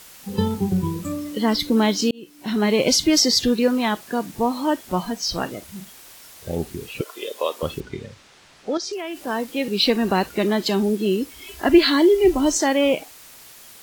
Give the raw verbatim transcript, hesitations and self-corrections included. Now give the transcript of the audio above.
राजकुमार जी, हमारे SPS studio में आपका बहुत बहुत स्वागत है। थैंक यू, शुक्रिया, बहुत बहुत शुक्रिया। ओसीआई कार्ड के विषय में बात करना चाहूँगी। अभी हाल ही में बहुत सारे